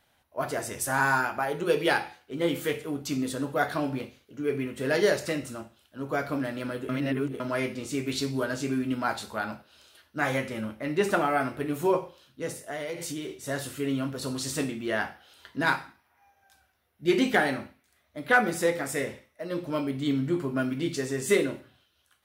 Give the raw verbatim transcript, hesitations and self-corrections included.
What I say, sir, but I do a beer, and you effect old team, so no can't be, it will be to a larger extent, no, and no come near my domain and my didn't say Bishop and I say we match crown. Now, yet, and this time around, penny four, yes, I see, says to feeling young person was send me beer. Now, the decano, and come and say, can say, and then come and be deemed dupe of my teachers and say no.